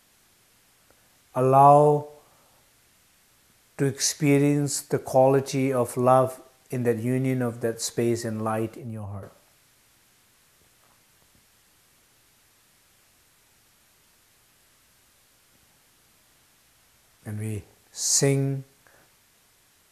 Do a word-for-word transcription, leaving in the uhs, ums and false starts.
Allow to experience the quality of love in that union of that space and light in your heart. And we sing